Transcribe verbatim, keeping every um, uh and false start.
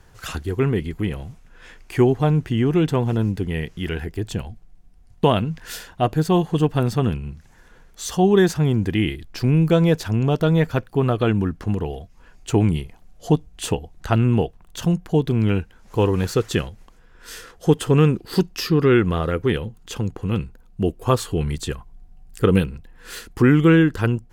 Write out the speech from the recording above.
가격을 매기고요. 교환 비율을 정하는 등의 일을 했겠죠. 또한 앞에서 호조 판서는 서울의 상인들이 중강의 장마당에 갖고 나갈 물품으로 종이, 호초, 단목, 청포 등을 거론했었죠. 호초는 후추를 말하고요. 청포는 목화솜이죠. 그러면 붉을 단